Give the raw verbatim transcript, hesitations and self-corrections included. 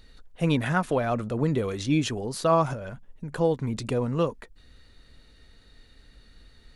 hanging halfway out of the window as usual, saw her and called me to go and look.